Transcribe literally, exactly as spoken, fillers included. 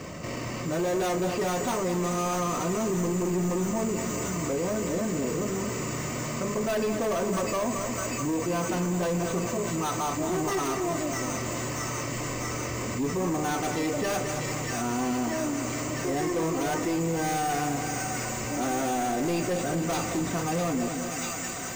Nalalagas yata, may mga ano, lumul-lumul-lumul. Ano ba yan? Ayan, meron. Saan pa galing to? Ano ba to? Buhok yata ng dinosaur to. Makako, makako. Di po, mga katetsa. Ah, yan to ang ating uh, uh, latest unboxing sa ngayon.